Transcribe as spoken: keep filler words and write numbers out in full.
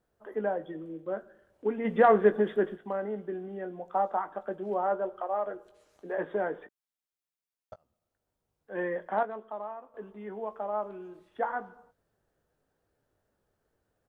إلى جنوبه، واللي جاوزت نسبة ثمانين بالمئة المقاطعة. أعتقد هو هذا القرار الأساسي. هذا القرار اللي هو قرار الشعب